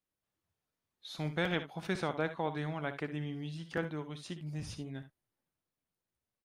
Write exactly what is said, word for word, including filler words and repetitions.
Son père est professeur d'accordéon à l'Académie musicale de Russie Gnessine.